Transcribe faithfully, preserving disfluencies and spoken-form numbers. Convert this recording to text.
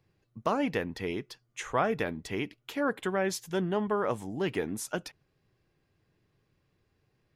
Bidentate, tridentate characterized the number of ligands attached.